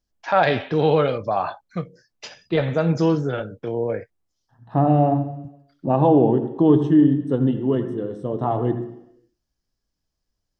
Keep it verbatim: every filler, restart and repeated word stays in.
太多了吧？两张桌子很多哎。他，然后我过去整理位置的时候，他还会